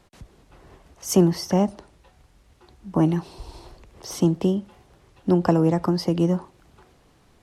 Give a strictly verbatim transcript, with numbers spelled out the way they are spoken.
Sin usted, bueno, sin ti, nunca lo hubiera conseguido.